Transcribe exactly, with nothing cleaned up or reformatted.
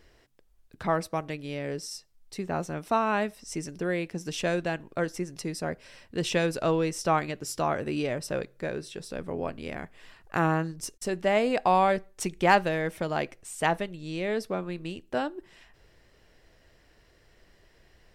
corresponding years, two thousand five, season three, because the show then, or season two, sorry, the show's always starting at the start of the year, so it goes just over one year. And so they are together for like seven years when we meet them.